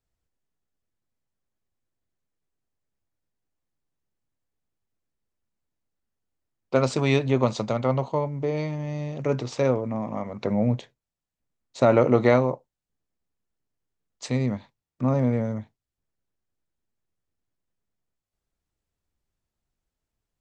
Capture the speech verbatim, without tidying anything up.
Pero sí, pues yo, yo constantemente cuando juego en B retrocedo, no, no me mantengo mucho. O sea, lo, lo que hago. Sí, dime. No, dime, dime, dime.